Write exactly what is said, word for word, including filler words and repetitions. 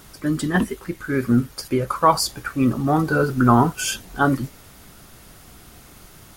It has been genetically proven to be a cross between Mondeuse Blanche and